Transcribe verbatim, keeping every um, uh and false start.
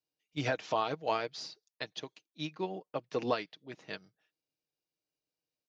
He had five wives, and took eagle of delight with him.